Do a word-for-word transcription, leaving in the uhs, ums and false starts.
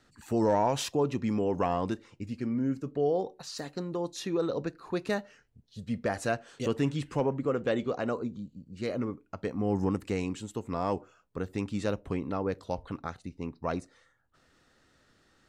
For our squad, you'll be more rounded. If you can move the ball a second or two a little bit quicker, you'd be better. Yep. So I think he's probably got a very good... I know he's getting a, a bit more run of games and stuff now, but I think he's at a point now where Klopp can actually think, right,